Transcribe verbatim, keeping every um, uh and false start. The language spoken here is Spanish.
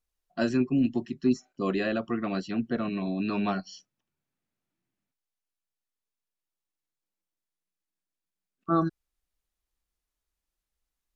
Hacen como un poquito de historia de la programación, pero no, no más.